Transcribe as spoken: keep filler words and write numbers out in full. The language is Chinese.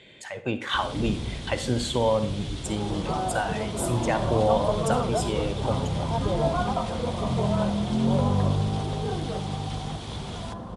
才会考虑，还是说你已经在新加坡找一些工作？